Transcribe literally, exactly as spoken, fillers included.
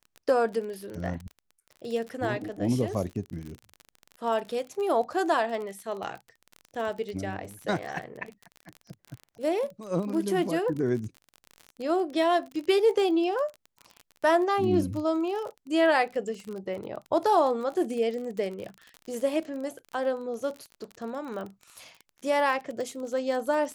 Dördümüzün de. Evet. Yakın o, arkadaşız. Onu da fark etmiyor diyor. Fark etmiyor. O kadar hani salak. Tabiri caizse yani. Ve onu bu çocuk yok ya bir beni deniyor. Benden hmm. yüz bulamıyor. Diğer arkadaşımı deniyor. O da olmadı. Diğerini deniyor. Biz de hepimiz aramızda tuttuk, tamam mı? Diğer arkadaşımıza yazarsa